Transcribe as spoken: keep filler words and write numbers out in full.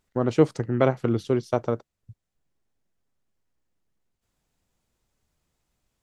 وانا شفتك امبارح في الستوري الساعة تلاتة.